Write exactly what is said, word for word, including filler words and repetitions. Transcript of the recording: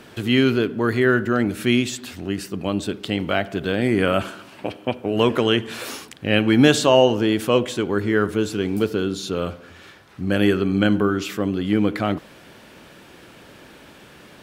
Those of you that were here during the feast, at least the ones that came back today uh, locally, and we miss all the folks that were here visiting with us, uh, many of the members from the Yuma congregation.